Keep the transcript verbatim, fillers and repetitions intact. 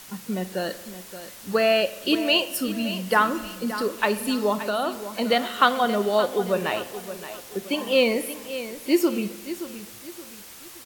method, where inmates will be dunked into icy water and then hung on a wall overnight. The thing is, this will be